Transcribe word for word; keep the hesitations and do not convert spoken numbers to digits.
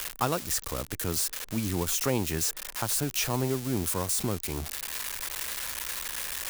I like this club because we who are strangers have so charming a room for our smoking.